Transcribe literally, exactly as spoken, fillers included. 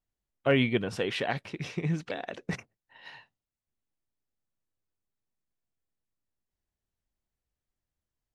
Are you gonna say Shaq is bad?